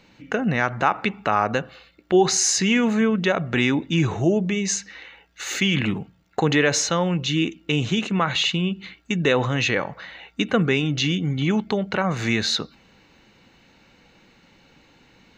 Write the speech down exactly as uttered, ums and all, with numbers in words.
né, adaptada por Silvio de Abreu e Rubens Filho, com direção de Henrique Martim e Del Rangel, e também de Newton Travesso.